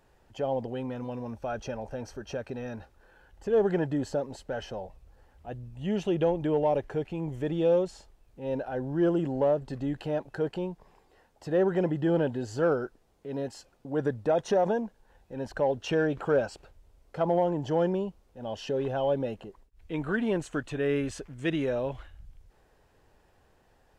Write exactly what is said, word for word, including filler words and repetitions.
John with the Wingman one fifteen channel. Thanks for checking in. Today we're going to do something special. I usually don't do a lot of cooking videos, and I really love to do camp cooking. Today we're going to be doing a dessert, and it's with a Dutch oven, and it's called Cherry Crisp. Come along and join me, and I'll show you how I make it. Ingredients for today's video: